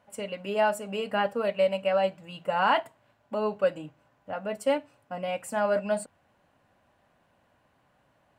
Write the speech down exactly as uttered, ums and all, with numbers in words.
છે એટલે બે આવશે, બે ઘાત હોય એટલે એને કહેવાય દ્વિઘાત બહુપદી, બરાબર છે। અને એક્સના વર્ગનો